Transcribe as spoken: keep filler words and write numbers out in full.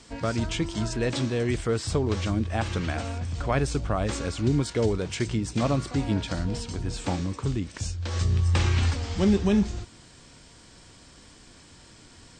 Buddy Tricky's legendary first solo joint Aftermath. Quite a surprise, as rumors go that Tricky's not on speaking terms with his former colleagues. When, when